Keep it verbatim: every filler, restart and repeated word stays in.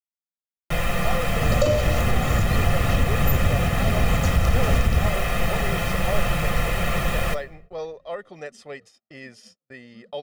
Well, Oracle NetSuite is the